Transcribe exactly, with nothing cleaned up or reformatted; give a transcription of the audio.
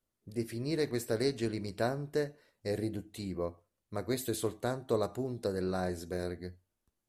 Definire questa legge limitante è riduttivo, ma questo è soltanto la punta dell'iceberg.